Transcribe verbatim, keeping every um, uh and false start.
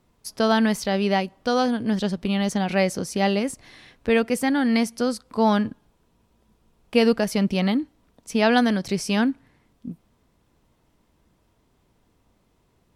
toda nuestra vida y todas nuestras opiniones en las redes sociales, pero que sean honestos con qué educación tienen. Si hablan de nutrición,